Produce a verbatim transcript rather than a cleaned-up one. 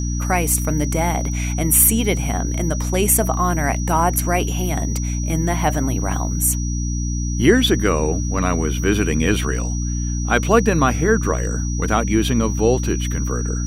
Christ from the dead, and seated him in the place of honor at God's right hand in the heavenly realms. Years ago, when I was visiting Israel, I plugged in my hairdryer without using a voltage converter.